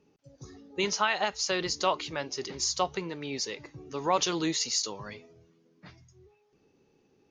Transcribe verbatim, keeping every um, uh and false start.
The entire episode is documented in Stopping the Music: The Roger Lucey Story.